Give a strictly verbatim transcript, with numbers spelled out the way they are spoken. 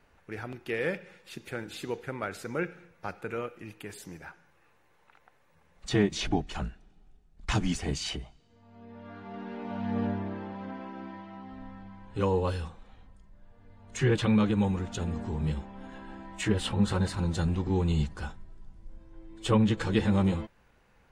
우리 함께 시편 십오 편 말씀을 받들어 읽겠습니다. 제십오 편 다윗의 시. 여호와여, 주의 장막에 머무를 자 누구오며 주의 성산에 사는 자 누구오니이까? 정직하게 행하며